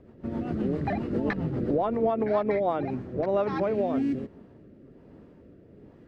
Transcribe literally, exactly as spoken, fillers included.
one one one one, one eleven point one.